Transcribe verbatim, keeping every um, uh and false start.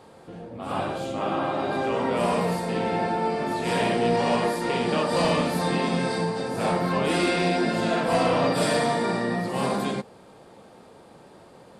Marsz, marsz drogowski, z ziemi polskiej do Polski, za twoim przewodem złączyć.